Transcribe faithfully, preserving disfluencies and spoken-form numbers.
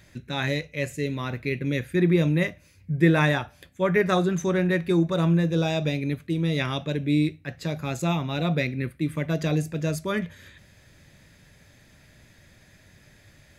मिलता है ऐसे मार्केट में, फिर भी हमने दिलाया। फोर्टी थाउजेंड फोर हंड्रेड के ऊपर हमने दिलाया बैंक निफ्टी में, यहाँ पर भी अच्छा खासा हमारा बैंक निफ्टी फटा चालीस पचास पॉइंट।